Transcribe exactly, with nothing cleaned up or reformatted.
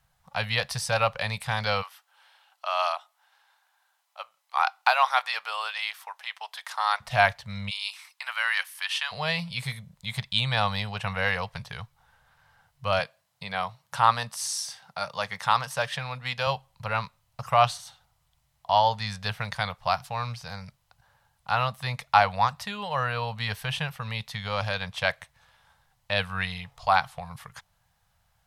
I've yet to set up any kind of, uh, a, I don't have the ability for people to contact me in a very efficient way. You could, you could email me, which I'm very open to, but, you know, comments, uh, like a comment section would be dope, but I'm across all these different kind of platforms, and I don't think I want to, or it will be efficient for me to go ahead and check every platform for.